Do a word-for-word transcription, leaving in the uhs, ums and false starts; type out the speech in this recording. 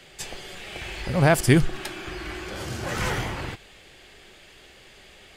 I don't have to.